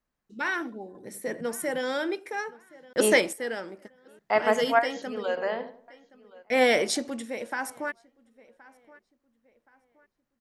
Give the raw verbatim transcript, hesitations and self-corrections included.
Barro? Não, cerâmica. Eu sei, Isso. cerâmica. É, Mas faz com aí tem argila, também. né? É, tipo de. Faz com